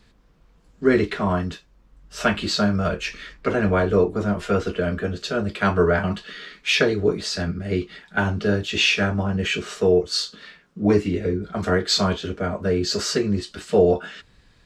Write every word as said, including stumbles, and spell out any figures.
Really kind. Thank you so much. But anyway, look, without further ado, I'm going to turn the camera around, show you what you sent me, and uh, just share my initial thoughts with you. I'm very excited about these. I've seen these before.